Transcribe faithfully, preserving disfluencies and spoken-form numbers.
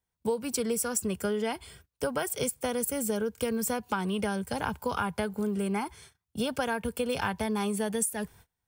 वो भी chilli sauce निकल जाए। तो बस इस तरह से ज़रूरत के अनुसार पानी डालकर आपको आटा गूंद लेना है। ये पराठों के लिए आटा ना ही ज़्यादा सख्त